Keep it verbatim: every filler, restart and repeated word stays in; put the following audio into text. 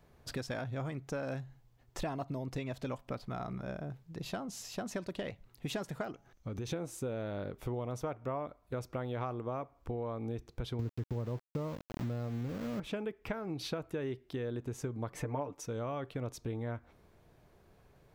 ska jag säga. Jag har inte tränat någonting efter loppet, men det känns, känns helt okej. Hur känns det själv? Ja, det känns förvånansvärt bra. Jag sprang ju halva på nytt personligt rekord också, men jag kände kanske att jag gick lite submaximalt, så jag har kunnat springa